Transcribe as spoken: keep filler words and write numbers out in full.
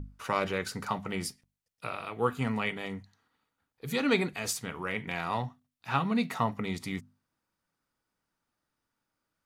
projects and companies uh, working on Lightning. If you had to make an estimate right now, how many companies do you